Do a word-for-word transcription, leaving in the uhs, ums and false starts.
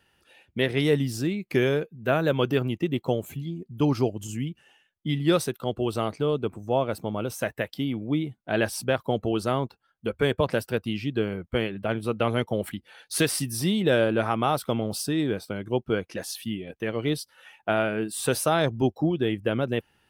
Mais réaliser que dans la modernité des conflits d'aujourd'hui, il y a cette composante-là de pouvoir à ce moment-là s'attaquer, oui, à la cybercomposante de peu importe la stratégie de, peu- dans, dans un conflit. Ceci dit, le, le Hamas, comme on sait, c'est un groupe euh, classifié euh, terroriste, euh, se sert beaucoup, de, évidemment, de